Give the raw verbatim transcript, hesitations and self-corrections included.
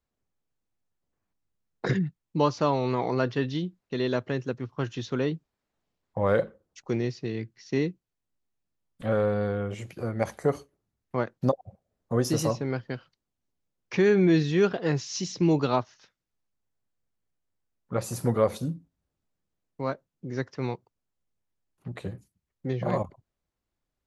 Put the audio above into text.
Bon, ça, on, on l'a déjà dit. Quelle est la planète la plus proche du Soleil? Ouais. Tu connais, c'est, c'est, Euh, Jupi- euh, Mercure? ouais. Non. Oui, Si, c'est si, c'est ça. Mercure. Que mesure un sismographe? La sismographie. Ouais, exactement. Ok. Bien joué. Ah.